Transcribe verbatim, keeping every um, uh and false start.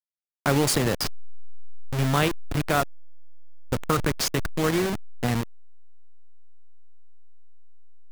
I will say this. You might pick up the perfect stick for you, and